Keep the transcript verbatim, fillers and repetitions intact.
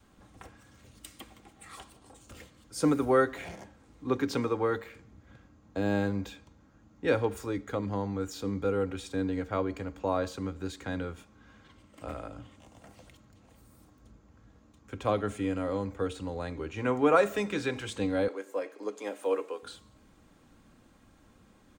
some of the work, look at some of the work, and yeah, hopefully come home with some better understanding of how we can apply some of this kind of uh, photography in our own personal language. You know, what I think is interesting, right, with like looking at photo books